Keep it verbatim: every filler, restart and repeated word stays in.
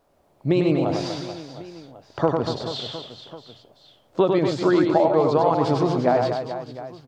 meaningless, purposeless. Philippians three, Paul goes on, he says, listen, guys,